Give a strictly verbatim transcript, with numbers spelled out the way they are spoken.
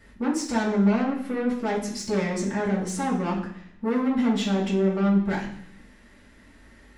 Once down the long four flights of stairs and out on the sidewalk, William Henshaw drew a long breath.